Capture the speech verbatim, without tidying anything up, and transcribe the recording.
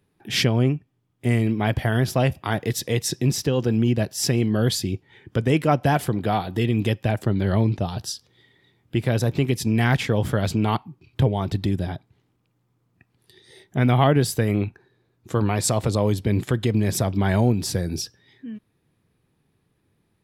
showing in my parents' life, I, it's it's instilled in me that same mercy. But they got that from God. They didn't get that from their own thoughts. Because I think it's natural for us not to want to do that. And the hardest thing for myself has always been forgiveness of my own sins.